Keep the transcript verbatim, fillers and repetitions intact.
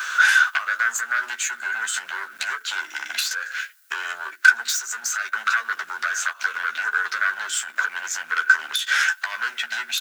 Aradan zaman geçiyor, görüyorsun diyor, diyor ki işte e, kılıçsızım, saygım kalmadı buğday saplarına diyor. Oradan anlıyorsun komünizm bırakılmış. Amentü diye bir